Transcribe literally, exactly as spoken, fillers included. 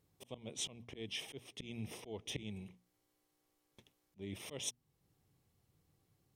them. It's on page fifteen fourteen. The first